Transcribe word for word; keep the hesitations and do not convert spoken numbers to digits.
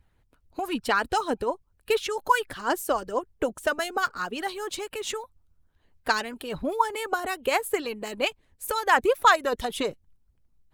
હું વિચારતો હતો કે શું કોઈ ખાસ સોદો ટૂંક સમયમાં આવી રહ્યો છે કે શું, કારણ કે હું અને મારા ગેસ સિલિન્ડરને સોદાથી ફાયદો થશે.